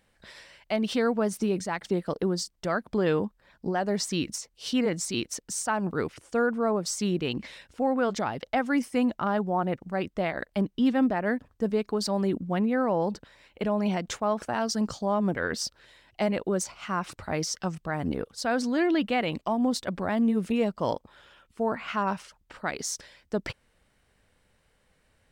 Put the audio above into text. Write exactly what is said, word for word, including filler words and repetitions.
And here was the exact vehicle. It was dark blue, leather seats, heated seats, sunroof, third row of seating, four-wheel drive, everything I wanted right there. And even better, the vehicle was only one year old. It only had twelve thousand kilometers, and it was half price of brand new. So I was literally getting almost a brand new vehicle for half price. The